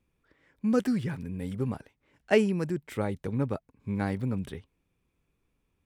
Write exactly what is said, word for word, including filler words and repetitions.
ꯃꯗꯨ ꯌꯥꯝꯅ ꯅꯩꯕ ꯃꯥꯜꯂꯤ! ꯑꯩ ꯃꯗꯨ ꯇ꯭ꯔꯥꯏ ꯇꯧꯅꯕ ꯉꯥꯏꯕ ꯉꯝꯗ꯭ꯔꯦ꯫